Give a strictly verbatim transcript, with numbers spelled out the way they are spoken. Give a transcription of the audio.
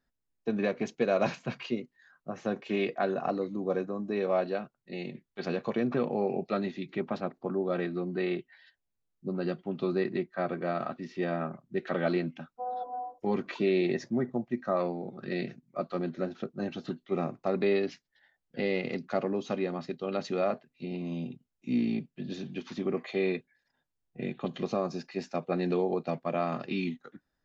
tendría que esperar hasta que, hasta que al- a, los lugares donde vaya, eh, pues haya corriente o, o planifique pasar por lugares donde, donde haya puntos de, de carga, así sea de carga lenta, porque es muy complicado eh, actualmente la, infra- la infraestructura. Tal vez eh, el carro lo usaría más que todo en la ciudad y, y pues, yo, yo estoy seguro que eh, con todos los avances que está planeando Bogotá para, y